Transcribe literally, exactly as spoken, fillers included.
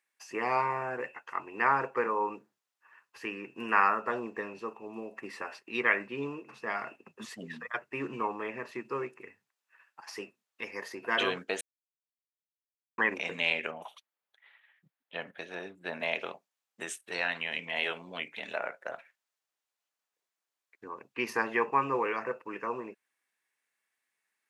pasear, a caminar, pero sí, nada tan intenso como quizás ir al gym. O sea, si soy activo, no me ejercito de que así, ejercitar. Yo empecé en enero. Yo empecé desde enero de este año y me ha ido muy bien, la verdad. Quizás yo cuando vuelva a República Dominicana